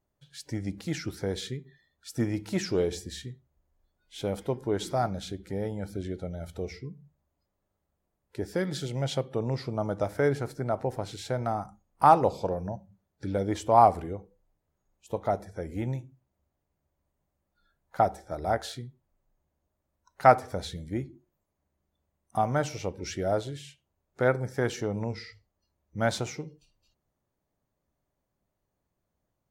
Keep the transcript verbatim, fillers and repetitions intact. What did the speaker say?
στη δική σου θέση, στη δική σου αίσθηση, σε αυτό που αισθάνεσαι και ένιωθες για τον εαυτό σου και θέλησες μέσα από το νου σου να μεταφέρεις αυτή την απόφαση σε ένα άλλο χρόνο, δηλαδή στο αύριο, στο κάτι θα γίνει, κάτι θα αλλάξει, κάτι θα συμβεί, αμέσως απουσιάζεις, παίρνει θέση ο νους μέσα σου